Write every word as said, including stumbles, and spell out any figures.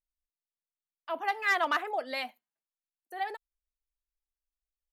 เอาพนักงานออกมาให้หมดเลยจะได้ไม่ต้อง